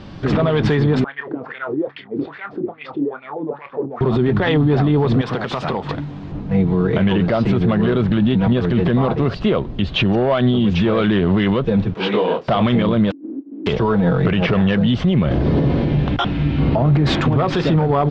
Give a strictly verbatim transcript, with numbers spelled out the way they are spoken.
Становится известно американской разведке, мексиканцы поместили НЛО на платформу грузовика и увезли его с места катастрофы. Американцы смогли разглядеть несколько мертвых тел, из чего они сделали вывод, что там имело место, причем необъяснимое. двадцать седьмого августа